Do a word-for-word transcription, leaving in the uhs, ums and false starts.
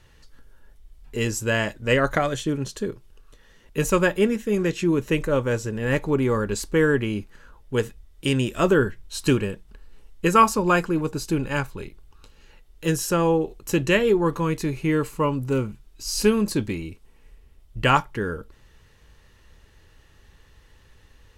is that they are college students too. And so that anything that you would think of as an inequity or a disparity with any other student is also likely with the student athlete. And so today we're going to hear from the soon to be Doctor